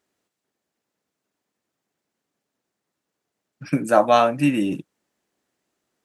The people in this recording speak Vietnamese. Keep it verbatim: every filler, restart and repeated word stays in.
Dạ vâng, thế thì